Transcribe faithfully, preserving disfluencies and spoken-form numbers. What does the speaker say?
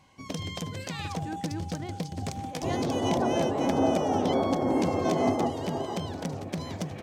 주 교육부는 대면 심리상을 외